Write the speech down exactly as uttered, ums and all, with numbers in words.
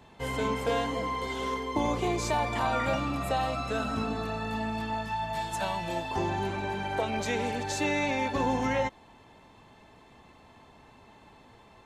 纷纷，屋檐下他人在等，草木枯黄，寂寂不忍。